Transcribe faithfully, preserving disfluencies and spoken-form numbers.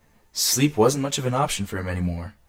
Sleep wasn't much of an option for him anymore.